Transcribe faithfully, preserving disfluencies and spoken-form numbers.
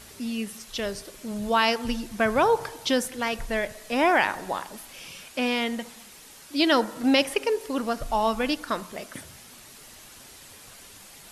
is just wildly Baroque, just like their era was. And, you know, Mexican food was already complex.